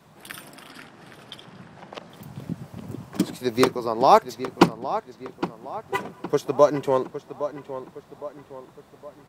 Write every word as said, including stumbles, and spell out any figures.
The vehicle's unlocked. This vehicle's unlocked. This vehicle's unlocked. Push the button to un push the button to un push the button to un push the button.